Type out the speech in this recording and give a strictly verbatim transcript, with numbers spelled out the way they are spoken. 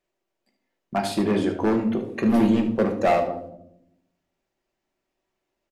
Ma si rese conto che non gli importava.